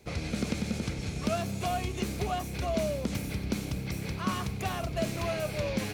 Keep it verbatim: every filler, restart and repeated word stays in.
No estoy dispuesto a caer de nuevo.